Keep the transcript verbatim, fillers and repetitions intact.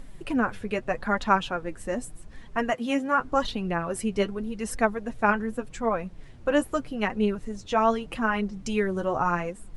He cannot forget that Kartashov exists, and that he is not blushing now as he did when he discovered the founders of Troy, but is looking at me with his jolly, kind, dear little eyes.